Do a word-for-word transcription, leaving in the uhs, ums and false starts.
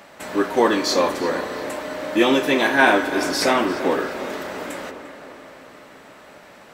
recording software. The only thing I have is the sound recorder.